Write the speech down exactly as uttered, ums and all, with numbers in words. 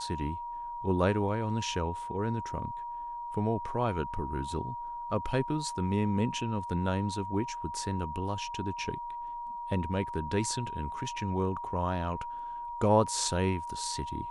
city, or laid away on the shelf or in the trunk, for more private perusal, are papers the mere mention of the names of which would send a blush to the cheek, and make the decent and Christian world cry out, "God save the city!"